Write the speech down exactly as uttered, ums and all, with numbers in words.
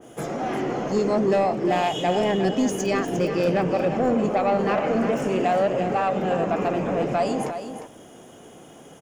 Dimos lo, la, la buena noticia de que el Banco República va a donar un desfibrilador en cada uno de los departamentos del país.